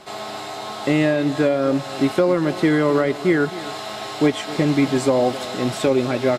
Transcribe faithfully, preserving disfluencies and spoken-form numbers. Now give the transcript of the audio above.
and um, the filler material right here, which can be dissolved in sodium hydroxide.